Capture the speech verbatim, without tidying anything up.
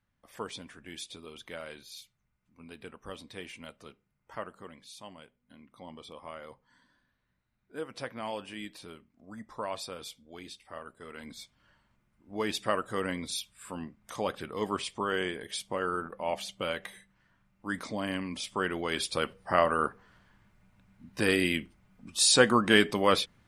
first introduced to those guys when they did a presentation at the Powder Coating Summit in Columbus, Ohio. They have a technology to reprocess waste powder coatings. Waste powder coatings from collected overspray, expired, off-spec, reclaimed, spray to waste type powder. They segregate the waste,